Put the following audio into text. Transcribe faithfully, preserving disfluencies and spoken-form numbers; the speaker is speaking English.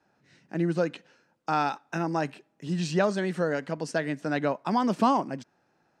And he was like, uh, and I'm like, he just yells at me for a couple seconds. Then I go, I'm on the phone. I just